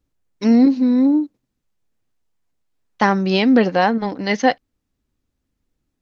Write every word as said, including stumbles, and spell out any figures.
Ujú. También, ¿verdad? No, no esa,